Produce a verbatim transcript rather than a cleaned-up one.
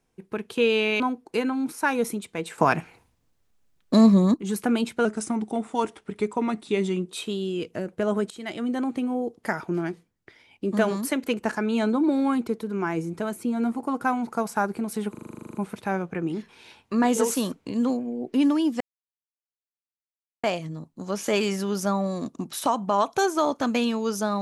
Porque não- eu não saio assim de pé de fora. Uhum. Justamente pela questão do conforto. Porque como aqui a gente, ah, pela rotina, eu ainda não tenho carro, não é? Então, Uhum. sempre tem que estar caminhando muito e tudo mais. Então, assim, eu não vou colocar um calçado que não seja confortável pra mim. E Mas eu. assim, no, e no inverno, vocês usam só botas ou também usam